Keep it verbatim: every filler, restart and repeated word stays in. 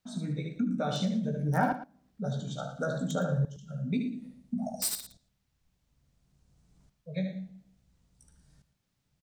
So we will take two potassium, that will have plus two charge, plus two charge, minus two charge will be balanced. Okay.